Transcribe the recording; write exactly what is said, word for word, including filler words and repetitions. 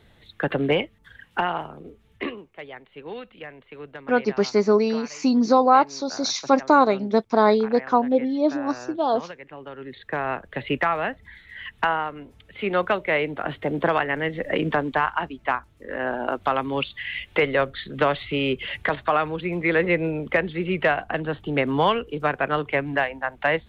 que també, uh, que ja han sigut, e han sigut de maneira... Pronto, e depois tens ali sinos ao lado, se vocês se fartarem da praia e da calmaria, vão à cidade. D'aquests aldarulls que, que citaves, um, sinó que el que estem treballant és intentar evitar. Uh, Palamós té llocs d'oci que els palamosins i la gent que ens visita ens estimem molt, i per tant el que hem d'intentar és